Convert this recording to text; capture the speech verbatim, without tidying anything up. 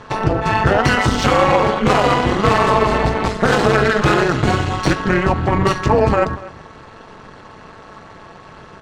And it's sure love, love. Hey baby, pick me up on the torment.